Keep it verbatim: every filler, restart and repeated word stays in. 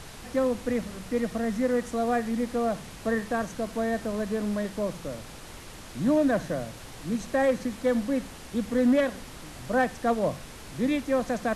Хотел перефразировать слова великого пролетарского поэта Владимира Маяковского. Юноша, мечтающий кем быть, и пример брать с кого? Берите его со старта.